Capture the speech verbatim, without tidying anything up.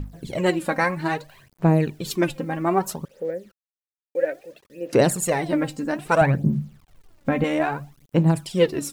Ich ändere die Vergangenheit, weil ich möchte meine Mama zurückholen. Oder gut, nee, zuerst ist ja eigentlich, er möchte seinen Vater retten, weil der ja inhaftiert ist